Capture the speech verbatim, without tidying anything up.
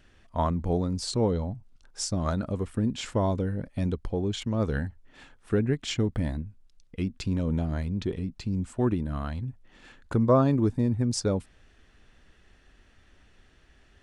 On Poland's soil, son of a French father and a Polish mother, Frédéric Chopin, eighteen oh nine to eighteen forty-nine, combined within himself